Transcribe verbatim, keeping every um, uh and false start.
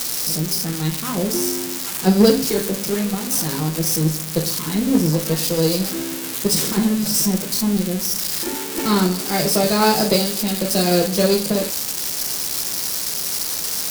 since from my house. I've lived here for three months now, and this is the time. This is officially the time. So tell me this. Um, all right, so I got a Bandcamp. It's a Joey Cook.